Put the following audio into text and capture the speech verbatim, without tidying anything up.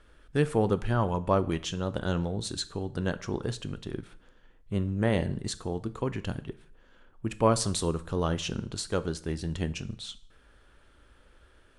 Therefore, the power by which in other animals is called the natural estimative, in man is called the cogitative, which by some sort of collation discovers these intentions.